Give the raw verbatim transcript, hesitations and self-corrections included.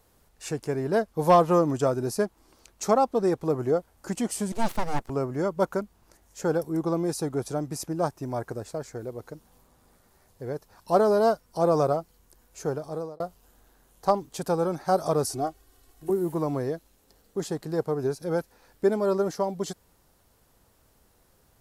şekeriyle varroa mücadelesi. Çorapla da yapılabiliyor. Küçük süzgeçle de yapılabiliyor. Bakın şöyle uygulamayı size götüren Bismillah diyeyim arkadaşlar. Şöyle bakın. Evet. Aralara aralara şöyle aralara tam çıtaların her arasına bu uygulamayı bu şekilde yapabiliriz. Evet. Benim aralarım şu an bu çıt